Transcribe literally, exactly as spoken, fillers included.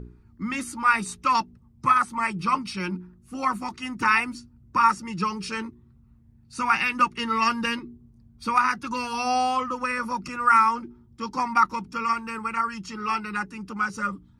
miss my stop, pass my junction four fucking times, pass me junction. So I end up in London. So I had to go all the way fucking round to come back up to London. When I reach in London, I think to myself,